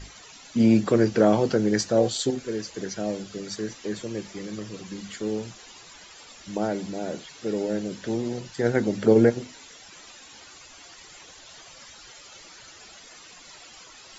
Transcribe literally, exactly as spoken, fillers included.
Y con el trabajo también he estado súper estresado, entonces eso me tiene, mejor dicho, mal, mal. Pero bueno, ¿tú tienes algún problema?